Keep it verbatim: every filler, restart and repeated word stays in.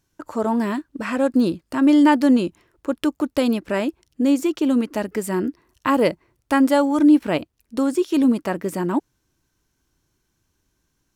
खरंआ भारतनि तामिलनाडुनि पट्टुक्कोट्टईनिफ्राय नैजि किल'मिटार गोजान आरो तान्जावुरनिफ्राय द'जि किल'मिटार गोजानाव।